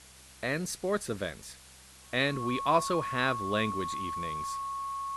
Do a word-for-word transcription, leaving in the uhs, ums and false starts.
and sports events. And we also have language evenings.